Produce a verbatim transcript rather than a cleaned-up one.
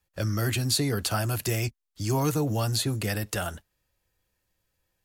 Emergency or time of day, you're the ones who get it done.